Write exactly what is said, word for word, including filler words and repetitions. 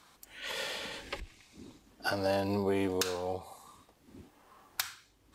And then we will